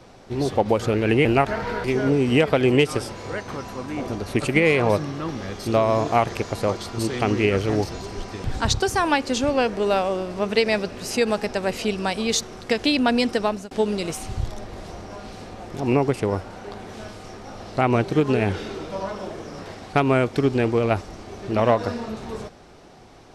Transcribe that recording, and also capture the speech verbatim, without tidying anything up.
Ну, побольше людей. Мы ехали месяц с Учегея, вот, до Арки поселка, там, где я живу. А что самое тяжелое было во время вот съемок этого фильма? И какие моменты вам запомнились? Много чего. Самое трудное, самое трудное было дорога.